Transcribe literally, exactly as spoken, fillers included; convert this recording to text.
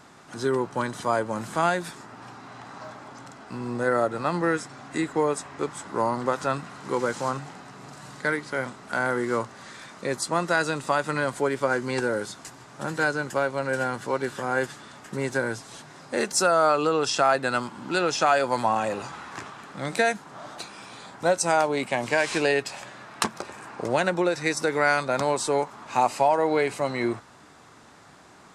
zero point five one five. And there are the numbers. Equals, oops, wrong button, go back one, character, there we go. It's one thousand five hundred forty-five meters, one thousand five hundred forty-five meters. It's a little shy than a little shy of a mile. Okay, that's how we can calculate when a bullet hits the ground and also how far away from you